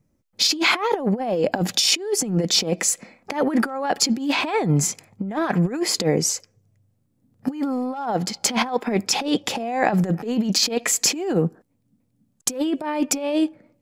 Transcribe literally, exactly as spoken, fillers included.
She had a way of choosing the chicks that would grow up to be hens, not roosters. We loved to help her take care of the baby chicks, too. Day by day,